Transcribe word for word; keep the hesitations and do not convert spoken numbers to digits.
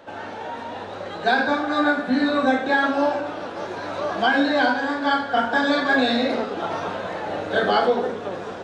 గతంలో మేము ఫీజులు కట్టాము మళ్ళీ అదనంగా కట్టలేమని బాబు